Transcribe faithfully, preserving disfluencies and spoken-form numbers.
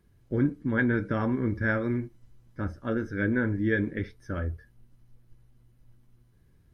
Und, meine Damen und Herren, das alles rendern wir in Echtzeit.